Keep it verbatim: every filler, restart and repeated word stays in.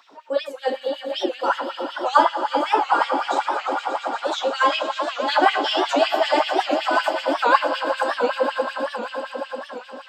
police कर्मी भी घायल और विजय मार्गदर्शन शिवालिक नगर के